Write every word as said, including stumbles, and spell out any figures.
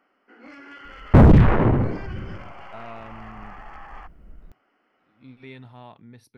Um, Leonhardt, Mister